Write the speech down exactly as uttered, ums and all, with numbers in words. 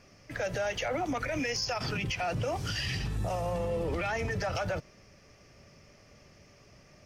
გადააჭარბა, მაგრამ ეს სახლი ჩადო, რაიმე დაყადა